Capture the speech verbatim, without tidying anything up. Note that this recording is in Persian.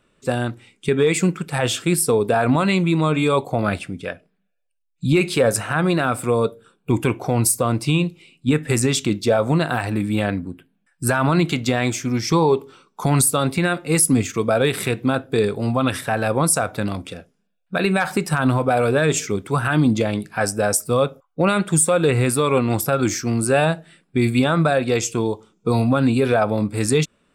که بهشون تو تشخیص و درمان این بیماری‌ها کمک میکرد. یکی از همین افراد دکتر کنستانتین یه پزشک جوان اهل وین بود. زمانی که جنگ شروع شد، کنستانتین هم اسمش رو برای خدمت به عنوان خلبان ثبت نام کرد. ولی وقتی تنها برادرش رو تو همین جنگ از دست داد، اونم تو سال هزار و نهصد و شانزده به وین برگشت و به عنوان یه روانپزشک